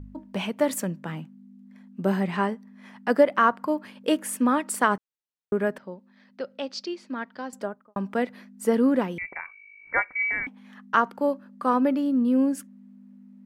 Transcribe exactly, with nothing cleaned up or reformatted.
बेहतर सुन पाएं। बहरहाल, अगर आपको एक स्मार्ट साथी की ज़रूरत हो तो H T Smartcast dot com पर ज़रूर आइएगा। आपको कॉमेडी, न्यूज़